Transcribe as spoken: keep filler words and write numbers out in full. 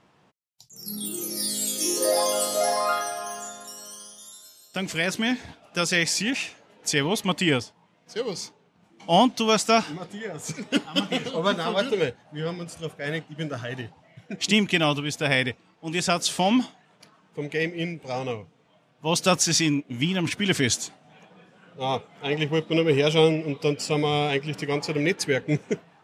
Dann freut es mich, dass ich euch sehe. Servus, Matthias. Servus. Und du warst da? Matthias. Ah, Matthias. Aber nein, warte mal. Wir haben uns darauf geeinigt, ich bin der Heidi. Stimmt, genau, du bist der Heidi. Und ihr seid vom? Vom Game in Braunau. Was tat es in Wien am Spielefest? Ja, eigentlich wollten wir nur mal herschauen und dann sind wir eigentlich die ganze Zeit am Netzwerken.